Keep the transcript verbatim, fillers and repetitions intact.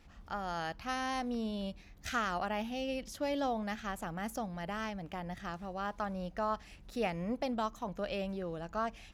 เอ่อถ้ามีข่าวอะไรให้ช่วยลงนะคะสามารถส่งมาได้เหมือนกันนะคะเพราะว่าตอนนี้ก็เขียนเป็นบล็อกของตัวเองอยู่แล้วก็